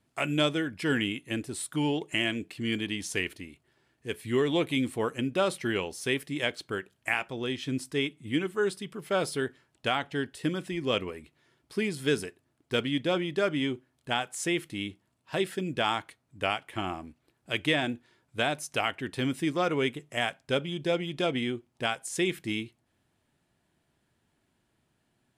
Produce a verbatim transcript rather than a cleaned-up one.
Another journey into school and community safety. If you're looking for industrial safety expert, Appalachian State University professor Doctor Timothy Ludwig, please visit w w w dot safety dash doc dot com. Again, that's Doctor Timothy Ludwig at w w w dot safety